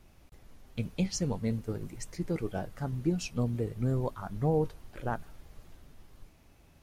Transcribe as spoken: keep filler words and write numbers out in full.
En ese momento el distrito rural cambió su nombre de nuevo a Nord-Rana.